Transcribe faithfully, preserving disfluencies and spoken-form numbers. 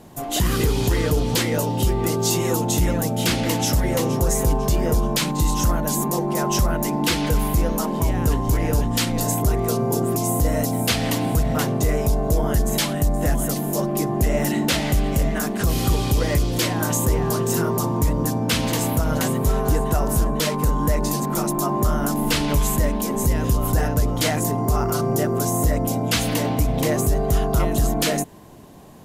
Keep it real, real, keep it chill, chillin', keep it trill. What's the deal? We just tryna smoke out, trying to get the feel. I'm on the real, just like a movie set. With my day ones, that's a fucking bet. And I come correct, and I say one time I'm gonna be just fine. Your thoughts and recollections cross my mind for no seconds. Flabbergasted, why I'm never second. You steady guessing, I'm just blessed.